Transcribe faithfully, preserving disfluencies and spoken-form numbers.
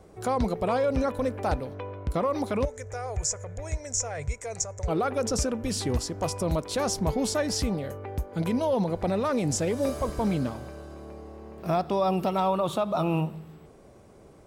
Ikaw mga kapadayon nga konektado. Karon makadungog kita og usa ka buhing mensahe gikan sa atong alagad sa serbisyo si Pastor Matias Mahusay Senior Ang Ginoo magapanalangin sa imong pagpaminaw. Ato ang tanaw na usab ang